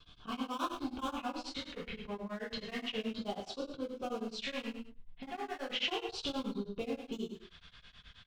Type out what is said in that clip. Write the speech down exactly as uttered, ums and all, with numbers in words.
I have often thought how stupid people were to venture into that swiftly flowing stream, and over those sharp stones with bare feet.